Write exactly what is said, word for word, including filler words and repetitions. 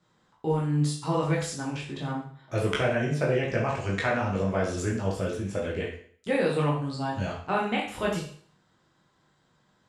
und House of Wax zusammengespielt haben. Also kleiner Insider-Gag, der macht doch in keiner anderen Weise Sinn, außer als Insider-Gag. Ja, ja, soll auch nur sein. Ja. Aber Mac freut sich